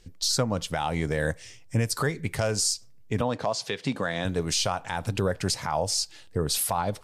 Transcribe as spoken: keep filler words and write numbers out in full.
So much value there. And it's great because it only cost fifty grand. It was shot at the director's house. There was five